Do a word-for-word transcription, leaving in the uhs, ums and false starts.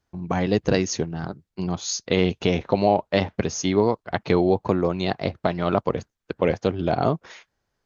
Un baile tradicional, no s- eh, que es como expresivo a que hubo colonia española por, este- por estos lados.